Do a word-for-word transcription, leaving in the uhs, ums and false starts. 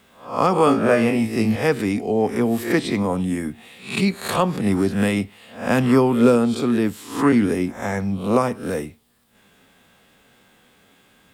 I won't lay anything heavy or ill-fitting on you. Keep company with me, and you'll learn to live freely and lightly.